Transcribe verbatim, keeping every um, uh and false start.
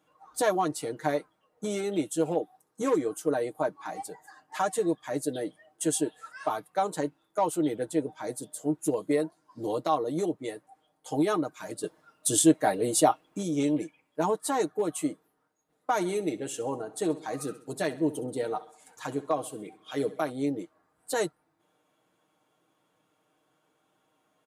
再往前开一英里之后，又有出来一块牌子，它这个牌子呢，就是把刚才告诉你的这个牌子从左边挪到了右边，同样的牌子，只是改了一下一英里，然后再过去半英里的时候呢，这个牌子不在路中间了，它就告诉你还有半英里，再